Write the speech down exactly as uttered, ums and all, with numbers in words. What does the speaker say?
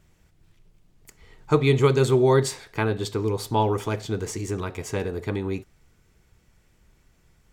Hope you enjoyed those awards. Kind of just a little small reflection of the season, like I said, in the coming week.